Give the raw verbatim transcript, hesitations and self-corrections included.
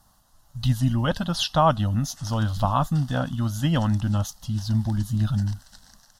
Die Silhouette des Stadions soll Vasen der Joseon-Dynastie symbolisieren.